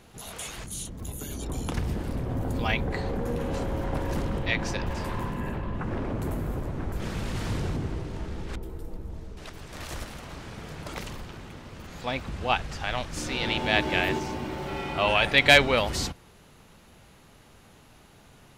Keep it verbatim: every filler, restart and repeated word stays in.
Options available. Blank. Exit. Blank what? I don't see any bad guys. Oh, I think I will.